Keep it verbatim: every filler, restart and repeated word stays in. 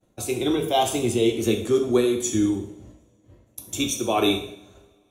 I think intermittent fasting is a, is a good way to teach the body